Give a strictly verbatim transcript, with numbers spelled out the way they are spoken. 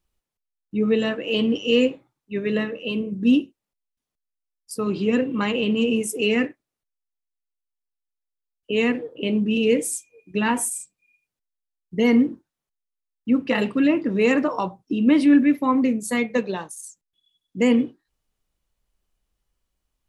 You will have N A, you will have N B. So here my N A is air. Air, N B is glass. Then you calculate where the image will be formed inside the glass. Then